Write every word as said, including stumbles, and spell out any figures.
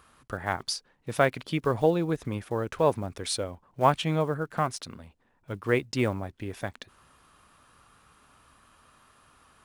Perhaps, if I could keep her wholly with me for a twelvemonth or so, watching over her constantly, a great deal might be effected.